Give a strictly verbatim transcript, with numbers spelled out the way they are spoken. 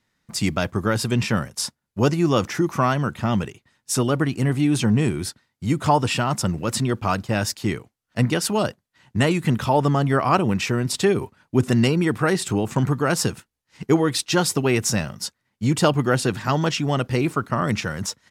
To you by Progressive Insurance. Whether you love true crime or comedy, celebrity interviews or news, you call the shots on what's in your podcast queue. And guess what? Now you can call them on your auto insurance too with the Name Your Price tool from Progressive. It works just the way it sounds. You tell Progressive how much you want to pay for car insurance,